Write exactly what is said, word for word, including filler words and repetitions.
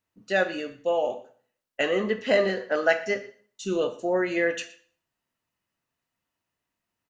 W. Bulk, an independent, elected to a four-year term.